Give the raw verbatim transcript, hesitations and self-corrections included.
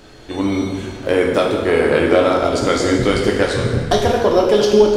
Un eh, dato que ayudara al esclarecimiento de este caso. Hay que recordar que él estuvo